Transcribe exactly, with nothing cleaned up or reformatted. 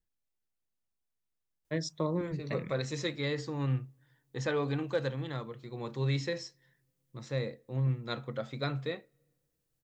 Es todo un Sí, pa- tema. pareciese que es un, es algo que nunca termina, porque como tú dices, no sé, un narcotraficante.